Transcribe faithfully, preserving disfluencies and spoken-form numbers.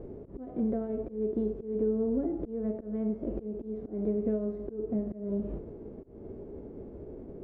What indoor activities do you do? What do you recommend as activities for individuals, group, and family?